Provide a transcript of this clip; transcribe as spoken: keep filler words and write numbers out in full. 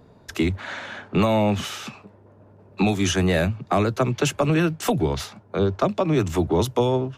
No, mówi, że nie, ale tam też panuje dwugłos. Tam panuje dwugłos, bo